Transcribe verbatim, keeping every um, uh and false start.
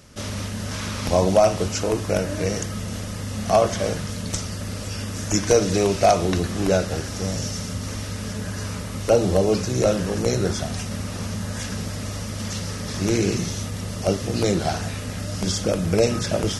भगवान को छोड़ करके और इतर देवता को जो पूजा करते हैं, तद भगवती अल्पमेध सा, ये अल्पमेधा है, जिसका ब्रेन था